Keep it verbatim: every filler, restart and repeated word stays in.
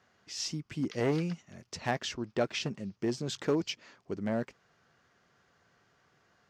C P A and a tax reduction and business coach with American